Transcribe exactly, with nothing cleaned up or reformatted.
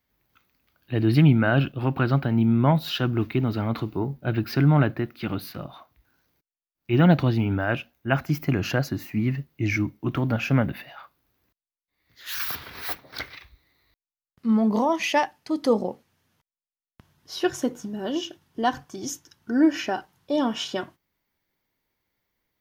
La deuxième image représente un immense chat bloqué dans un entrepôt, avec seulement la tête qui ressort. Et dans la troisième image, l'artiste et le chat se suivent et jouent autour d'un chemin de fer. Mon grand chat Totoro. Sur cette image, l'artiste, le chat et un chien